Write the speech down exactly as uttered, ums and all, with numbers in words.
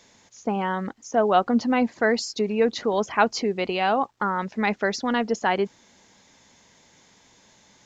Sam. So welcome to my first Studio Tools how-to video. Um, for my first one, I've decided